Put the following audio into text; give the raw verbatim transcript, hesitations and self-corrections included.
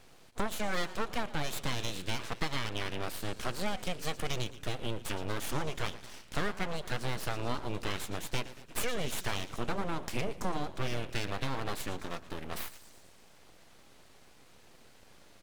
東証は東京都医師会理事で幡ヶ谷にあります和也キッズクリニック院長の小児科医川上和也さんをお迎えしまして、注意したい子どもの健康というテーマでお話を伺っております。